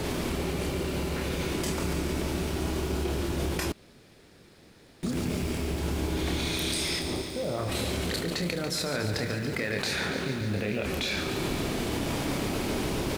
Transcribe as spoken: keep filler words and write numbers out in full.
Yeah, let's go take it outside and take a look at it in the daylight.